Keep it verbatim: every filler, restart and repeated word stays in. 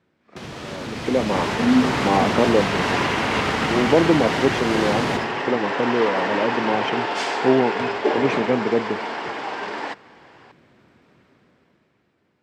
مشكلة مع مع كارلو أنشيلوتي، وبرضه ما أعتقدش إن عنده مشكلة مع كارلو على قد ما عشان هو ملوش مكان بجد